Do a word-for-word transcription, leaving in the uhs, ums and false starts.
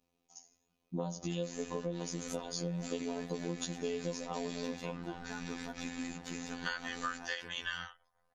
Más días recorren las instalaciones del evento, muchas de ellas aún en forma. Happy birthday, Mina.